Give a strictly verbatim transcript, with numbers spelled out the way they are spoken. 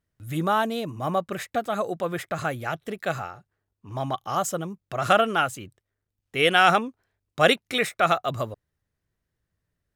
विमाने मम पृष्ठतः उपविष्टः यात्रिकः मम आसनं प्रहरन् आसीत्, तेनाहं परिक्लिष्टः अभवम्।